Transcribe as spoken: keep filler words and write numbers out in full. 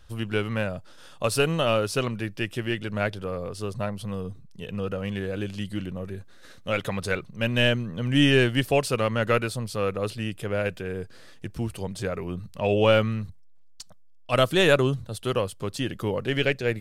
Vi bliver ved med at, at sende, og selvom det, det kan virke lidt mærkeligt at sidde og snakke om sådan noget, ja, noget der jo egentlig er lidt ligegyldigt, når, det, når alt kommer til alt. Men øh, vi, vi fortsætter med at gøre det, sådan, så der også lige kan være et, øh, et pusterum til jer derude. Og, øh, og der er flere af jer derude, der støtter os på tier punktum d k, og det er vi rigtig, rigtig